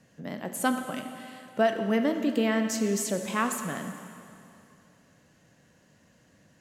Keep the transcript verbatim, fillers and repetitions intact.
at some point, but women began to surpass men.